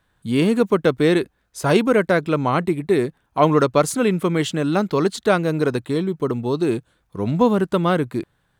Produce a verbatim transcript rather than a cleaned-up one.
ஏகப்பட்ட பேரு சைபர் அட்டாக்ல மாட்டிக்கிட்டு அவங்களோட பர்சனல் இன்ஃபர்மேஷன் எல்லாம் தொலைச்சுட்டாங்கங்கறத கேள்விப்படும்போது ரொம்ப வருத்தமா இருக்கு.